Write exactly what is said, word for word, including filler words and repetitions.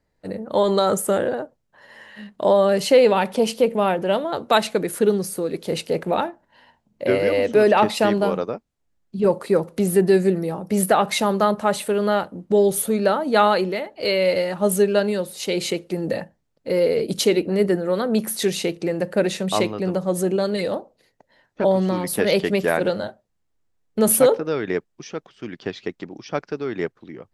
Yani ondan sonra o şey var, keşkek vardır ama başka bir fırın usulü keşkek var. Dövüyor Ee, musunuz böyle keşkeği bu akşamdan arada? yok yok bizde dövülmüyor. Bizde akşamdan taş fırına bol suyla yağ ile e, hazırlanıyor şey şeklinde. E, içerik ne denir ona? Mixture şeklinde, karışım şeklinde Anladım. hazırlanıyor. Uşak Ondan usulü sonra keşkek ekmek yani. fırını. Nasıl? Uşak'ta da öyle yap. Uşak usulü keşkek gibi. Uşak'ta da öyle yapılıyor.